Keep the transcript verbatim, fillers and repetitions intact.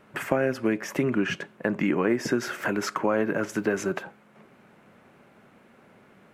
The fires were extinguished and the oasis fell as quiet as the desert.